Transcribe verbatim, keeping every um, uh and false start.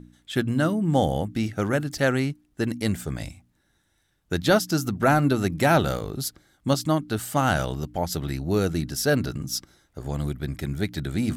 should no more be hereditary than infamy, that just as the brand of the gallows must not defile the possibly worthy descendants of one who had been convicted of evil,